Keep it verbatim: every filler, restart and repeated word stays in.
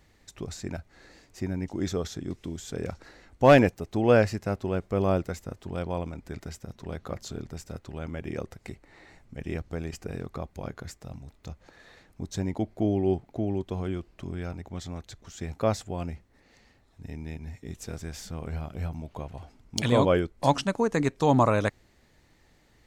istua siinä, siinä niin kuin isoissa jutuissa. Ja painetta tulee, sitä tulee pelaajilta, sitä tulee valmentajilta, sitä tulee katsojilta, sitä tulee medialtakin, mediapelistä ja joka paikasta, mutta, mutta se niin kuin kuuluu, kuuluu tuohon juttuun ja niin kuin mä sanoin, että kun siihen kasvaa, niin, niin, niin itse asiassa se on ihan, ihan mukava, mukava on, juttu. Onko ne kuitenkin tuomareille